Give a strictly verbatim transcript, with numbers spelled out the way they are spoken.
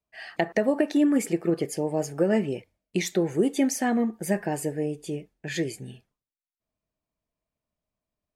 От того, какие мысли крутятся у вас в голове и что вы тем самым заказываете жизни.